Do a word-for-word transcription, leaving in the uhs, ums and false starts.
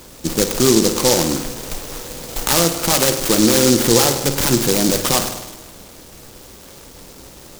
to through the corn. Our products were known throughout the country and across